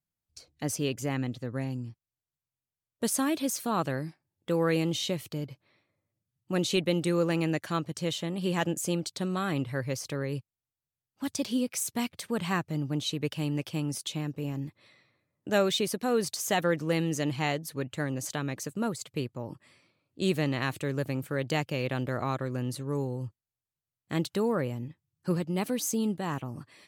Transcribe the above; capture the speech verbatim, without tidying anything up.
as he examined the ring. Beside his father, Dorian shifted. When she'd been dueling in the competition, he hadn't seemed to mind her history. What did he expect would happen when she became the king's champion? Though she supposed severed limbs and heads would turn the stomachs of most people, even after living for a decade under Adarlan's rule. And Dorian, who had never seen battle,